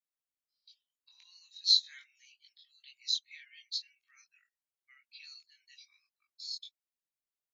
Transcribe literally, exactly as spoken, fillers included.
All of his family, including his parents and brother, were killed in the Holocaust.